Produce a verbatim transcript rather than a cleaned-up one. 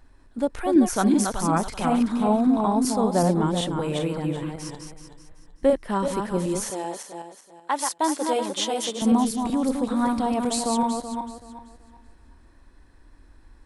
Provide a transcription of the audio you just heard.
The prince on his part came home also very much wearied and vexed. But Kaufikuli said, "I've spent the day in chasing the most beautiful hind I ever saw."